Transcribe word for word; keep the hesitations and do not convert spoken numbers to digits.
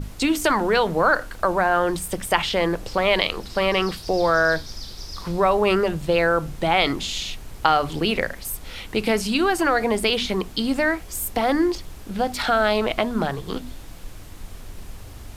do some real work around succession planning, planning for growing their bench of leaders. Because you as an organization either spend the time and money